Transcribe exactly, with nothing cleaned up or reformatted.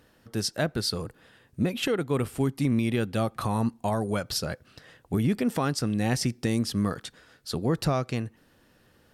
this episode, make sure to go to fuerte media dot com, our website, where you can find some Nasty Things merch. So we're talking